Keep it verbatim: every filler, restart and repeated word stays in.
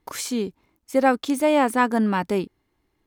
खुसि, जेरावखि जाया जागोन मादै।